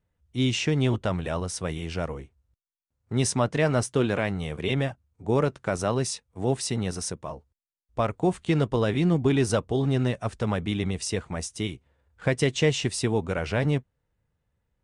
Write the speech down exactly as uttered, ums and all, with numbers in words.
и еще не утомляла своей жарой. Несмотря на столь раннее время, город, казалось, вовсе не засыпал. Парковки наполовину были заполнены автомобилями всех мастей, хотя чаще всего горожане